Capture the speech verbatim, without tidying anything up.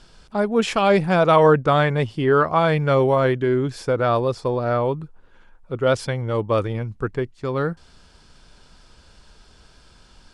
"I wish I had our Dinah here, I know I do," said Alice aloud, addressing nobody in particular.